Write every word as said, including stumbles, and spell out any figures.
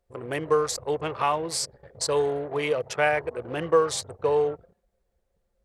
members open house. So we attract the members to go